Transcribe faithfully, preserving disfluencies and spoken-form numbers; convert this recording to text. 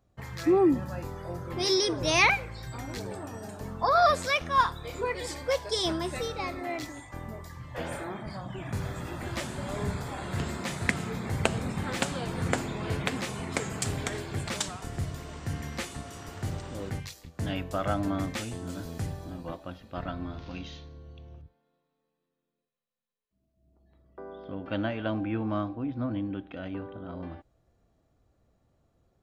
Hmm. They live there? Oh, it's like a for the Squid Game. I see that already. Nay parang mga kuis, ano? Nabapa si parang mga kuis. So kana ilang view mga kuis, no? Nindot kaayo tanaw.